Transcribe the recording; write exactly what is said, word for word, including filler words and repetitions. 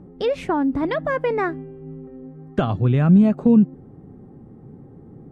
এর সন্ধানও পাবে না। তাহলে আমি এখন